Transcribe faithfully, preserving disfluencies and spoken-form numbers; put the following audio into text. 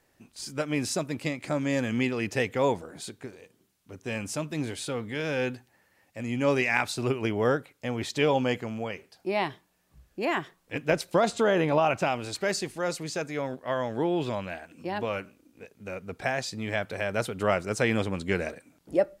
So that means something can't come in and immediately take over. So, but then some things are so good, and you know they absolutely work, and we still make them wait. Yeah, yeah. It, that's frustrating a lot of times, especially for us. We set the own, our own rules on that. Yep. But the the passion you have to have, that's what drives. That's how you know someone's good at it. Yep.